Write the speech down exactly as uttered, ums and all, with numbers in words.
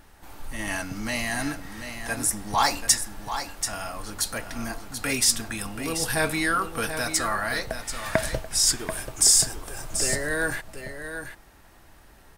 And man, that is light. Light. Uh, I was expecting that bass to be a little heavier, but that's all right. That's all right. So go ahead and sit that there, there.